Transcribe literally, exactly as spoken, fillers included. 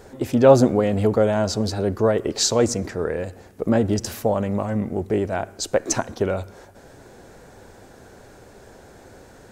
If he doesn't win, he'll go down as someone who's had a great, exciting career, but maybe his defining moment will be that spectacular